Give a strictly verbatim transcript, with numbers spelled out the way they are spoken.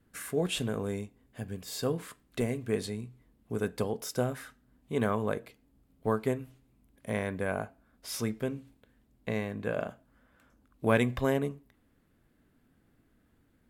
fortunately have been so dang busy with adult stuff, you know, like working and uh, sleeping and uh, wedding planning.